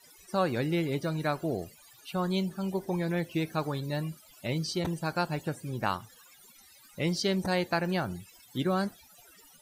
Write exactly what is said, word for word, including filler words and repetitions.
열릴 예정이라고 션인 한국 공연을 기획하고 있는 엔씨엠사가 밝혔습니다. 엔씨엠사에 따르면 이러한